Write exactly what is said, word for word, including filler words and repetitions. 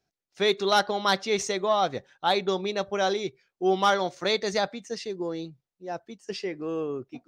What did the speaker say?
Feito lá com o Matias Segovia. Aí domina por ali o Marlon Freitas e a pizza chegou, hein? E a pizza chegou. Que